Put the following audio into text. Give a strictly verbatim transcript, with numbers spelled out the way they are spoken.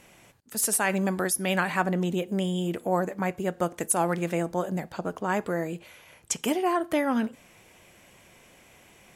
society members may not have an immediate need, or that might be a book that's already available in their public library, to get it out there on